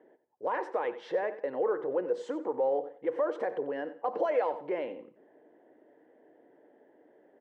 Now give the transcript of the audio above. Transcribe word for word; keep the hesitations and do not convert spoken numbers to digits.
Last I checked, in order to win the Super Bowl, you first have to win a playoff game.